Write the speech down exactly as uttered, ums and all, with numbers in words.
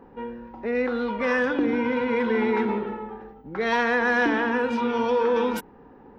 الجميل جازو